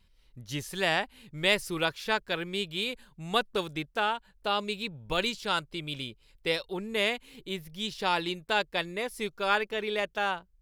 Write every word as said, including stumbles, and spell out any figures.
जिसलै में सुरक्षाकर्मी गी म्हत्तव दित्ता तां मिगी बड़ी शान्ति मिली ते उ'न्नै इसगी शालीनता कन्नै स्वीकार करी लैता।